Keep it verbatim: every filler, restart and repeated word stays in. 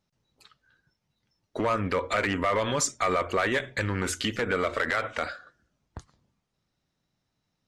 cuando arribábamos a la playa en un esquife de la fragata.